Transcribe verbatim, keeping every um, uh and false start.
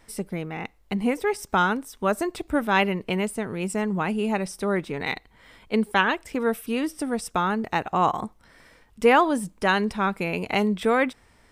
disagreement, and his response wasn't to provide an innocent reason why he had a storage unit. In fact, he refused to respond at all. Dale was done talking, and George